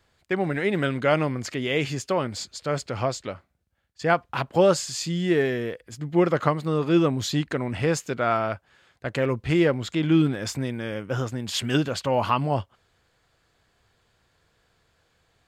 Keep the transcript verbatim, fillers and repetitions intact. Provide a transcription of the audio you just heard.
det må man jo indimellem gøre, når man skal jage historiens største hustler. Så jeg har prøvet at sige, øh, altså nu burde der komme sådan noget riddermusik og nogle heste, der, der galopperer, måske lyden af sådan en, øh, hvad hedder sådan en smed, der står og hamrer.